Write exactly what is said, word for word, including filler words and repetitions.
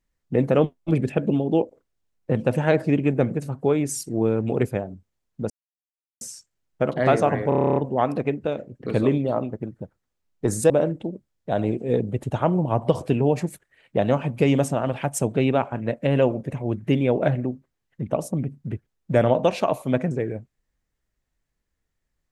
لان انت لو مش بتحب الموضوع، انت في حاجات كتير جدا بتدفع كويس ومقرفه يعني. بس فانا كنت عايز ايوه اعرف ايوه برضه عندك انت، تكلمني بالظبط. عندك انت ازاي بقى انتوا يعني آه، بتتعاملوا مع الضغط اللي هو شوف. يعني واحد جاي مثلا عامل حادثه وجاي بقى على النقاله وبتاع والدنيا واهله، انت اصلا بت... بت... ده انا ما اقدرش اقف في مكان زي ده.